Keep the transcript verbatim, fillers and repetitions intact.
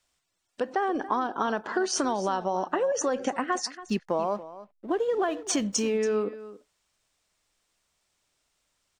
But then on, on a personal level, I always like to ask people, what do you like to do